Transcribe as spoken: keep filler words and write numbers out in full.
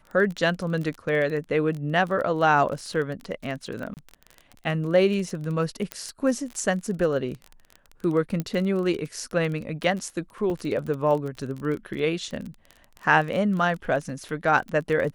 heard gentlemen declare that they would never allow a servant to answer them, and ladies of the most exquisite sensibility, who were continually exclaiming against the cruelty of the vulgar to the brute creation, have in my presence forgot that their